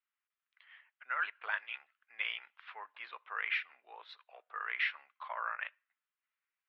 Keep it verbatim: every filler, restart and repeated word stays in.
An early planning name for this operation was Operation Coronet.